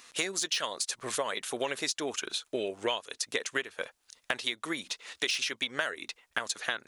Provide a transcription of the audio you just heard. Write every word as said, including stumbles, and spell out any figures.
Here was a chance to provide for one of his daughters, or rather to get rid of her, and he agreed that she should be married out of hand.